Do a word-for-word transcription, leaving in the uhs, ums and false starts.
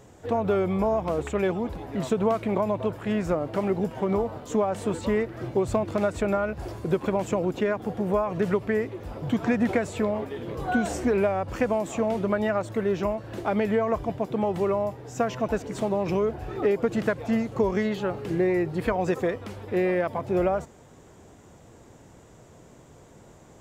Tant de morts sur les routes, il se doit qu'une grande entreprise comme le groupe Renault soit associée au Centre national de prévention routière pour pouvoir développer toute l'éducation, toute la prévention de manière à ce que les gens améliorent leur comportement au volant, sachent quand est-ce qu'ils sont dangereux et petit à petit corrigent les différents effets. Et à partir de là,